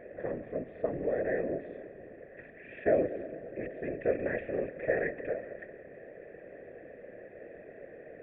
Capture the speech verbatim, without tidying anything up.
come from somewhere else shows its international character.